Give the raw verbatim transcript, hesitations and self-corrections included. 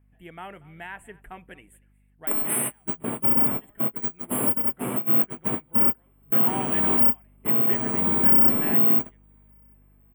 the amount of massive companies right now, the largest companies in the world that are going broke, they're all in on it. It's bigger than you ever imagined.